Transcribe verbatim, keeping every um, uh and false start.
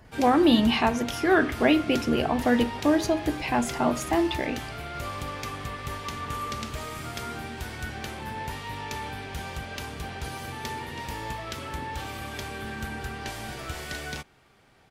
Warming has occurred rapidly over the course of the past half century.